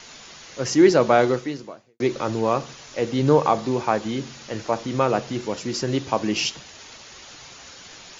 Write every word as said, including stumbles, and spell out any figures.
A series of biographies about Hedwig Anwar, Eddino Abdul Hadi, and Fatimah Lateef was recently published.